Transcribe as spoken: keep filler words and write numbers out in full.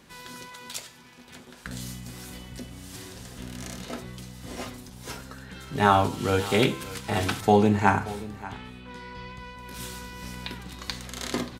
Now rotate and fold in half.